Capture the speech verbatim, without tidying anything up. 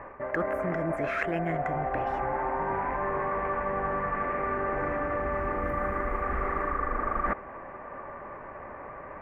dutzenden sich schlängelnden Bächen.